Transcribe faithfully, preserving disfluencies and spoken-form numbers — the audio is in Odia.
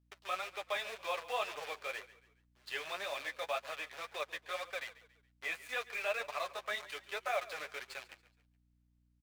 ମାନଙ୍କ ପାଇଁ ମୁଁ ଗର୍ବ ଅନୁଭବ କରେ ଯେଉଁମାନେ ଅନେକ ବାଧା ବିଘ୍ନକୁ ଅତିକ୍ରମ କରି ଏସୀୟ କ୍ରୀଡ଼ାରେ ଭାରତ ପାଇଁ ଯୋଗ୍ୟତା ଅର୍ଜନ କରିଛନ୍ତି।